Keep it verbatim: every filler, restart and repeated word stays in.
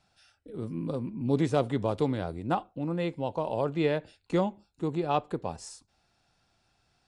मोदी साहब की बातों में आ गई ना, उन्होंने एक मौका और दिया है। क्यों? क्योंकि आपके पास